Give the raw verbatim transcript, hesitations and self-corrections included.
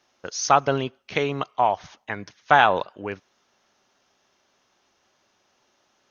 suddenly came off and fell with